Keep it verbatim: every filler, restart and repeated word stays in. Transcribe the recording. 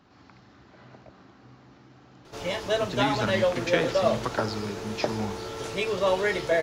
Can't let him dominate over the other dog. He was already buried.